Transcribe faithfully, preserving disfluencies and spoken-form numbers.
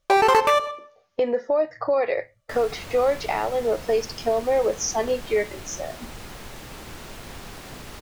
In the fourth quarter, coach George Allen replaced Kilmer with Sonny Jurgensen.